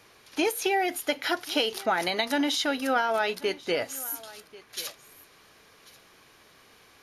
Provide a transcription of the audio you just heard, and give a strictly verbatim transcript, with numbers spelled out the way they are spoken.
This here is the cupcake one, and I'm going to show you how I did this.